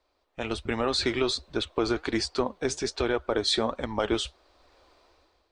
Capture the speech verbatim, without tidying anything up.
En los primeros siglos después de Cristo esta historia apareció en varios